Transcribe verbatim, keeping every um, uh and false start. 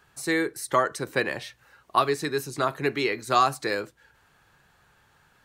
suit start to finish. Obviously, this is not going to be exhaustive,